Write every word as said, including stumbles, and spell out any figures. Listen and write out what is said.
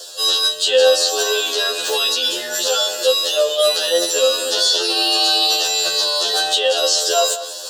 Just lay your pointy ears on the pillow and go to sleep. Just a